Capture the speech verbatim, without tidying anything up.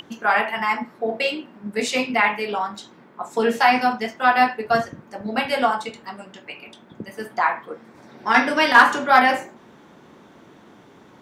product, and I'm hoping, wishing that they launch a full size of this product, because the moment they launch it, I'm going to pick it. This is that good. On to my last two products.